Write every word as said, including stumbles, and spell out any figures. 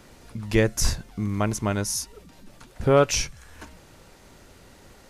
get minus minus purge